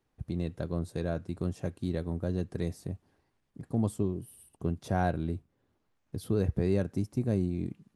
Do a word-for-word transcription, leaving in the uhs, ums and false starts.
Spinetta, con Cerati, con Shakira, con Calle trece. Es como su, con Charlie. Es su despedida artística y